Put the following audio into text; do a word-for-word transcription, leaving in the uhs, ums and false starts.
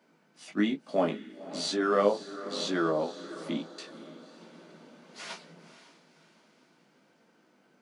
three point zero zero feet.